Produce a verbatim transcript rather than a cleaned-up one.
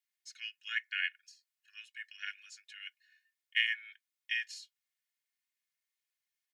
It's called Black Diamonds, for those people who haven't listened to it. And it's